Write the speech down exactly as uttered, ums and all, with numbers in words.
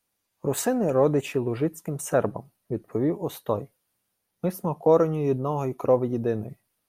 — Русини родичі лужицьким сербам, — відповів Остой. — Ми смо кореню єдного й крови єдиної.